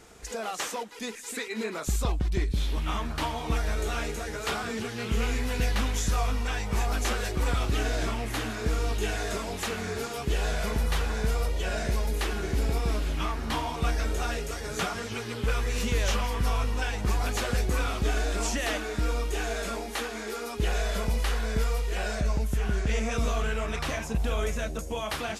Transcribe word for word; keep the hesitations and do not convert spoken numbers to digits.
that I soaked it, sitting in a soap dish. Well, I'm on like a light, like a light. With the green and that goose all night. I tell that girl, yeah, gon' fill it up, yeah, gon' fill it up, yeah, gon' fill it up, yeah, gon' fill it up. I'm on like a light, like a light. With the belly and yeah. Patron all night. I tell that girl, yeah, gon' fill it up, yeah, gon' fill it up, yeah, gon' fill it up, yeah, gon' fill it up. Inhale loaded on the Casadores at the bar, flash